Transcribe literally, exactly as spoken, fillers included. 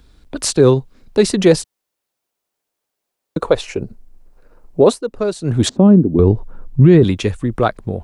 But still, they suggest the question: was the person who signed the will really Geoffrey Blackmore?